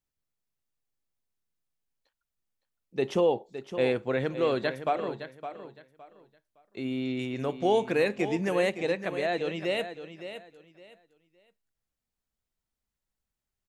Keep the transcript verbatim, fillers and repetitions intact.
De hecho, eh, por ejemplo, Jack Sparrow. Y no puedo creer que Disney vaya a querer cambiar a Johnny Depp.